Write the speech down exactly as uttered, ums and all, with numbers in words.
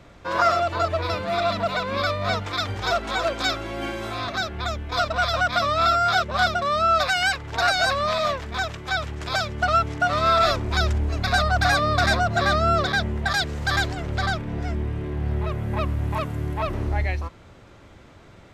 Bye, guys.